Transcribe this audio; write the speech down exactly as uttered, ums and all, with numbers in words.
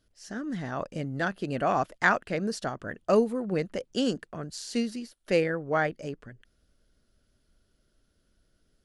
Somehow, in knocking it off, out came the stopper, and over went the ink on Susie's fair white apron.